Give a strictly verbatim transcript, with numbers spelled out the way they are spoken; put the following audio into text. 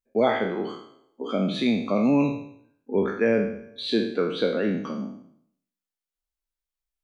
واحد وخمسين قانون وكتاب ستة وسبعين قانون.